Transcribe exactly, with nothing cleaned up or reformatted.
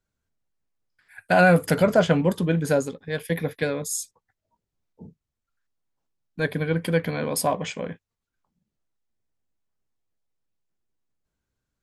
لا انا افتكرت عشان بورتو بيلبس ازرق، هي الفكره في كده بس. لكن غير كده كان هيبقى صعبه شويه.